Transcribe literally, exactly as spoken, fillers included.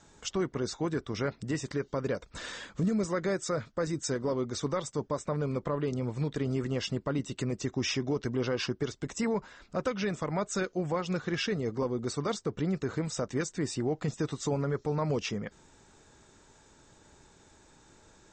что и происходит уже десять лет подряд. В нем излагается позиция главы государства по основным направлениям внутренней и внешней политики на текущий год и ближайшую перспективу, а также информация о важных решениях главы государства, принятых им в соответствии с его конституционными полномочиями.